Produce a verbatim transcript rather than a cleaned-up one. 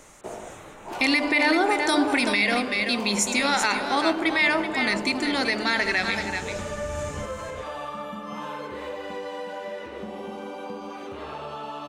El emperador Otón primero invistió a Odo primero con el título de margrave.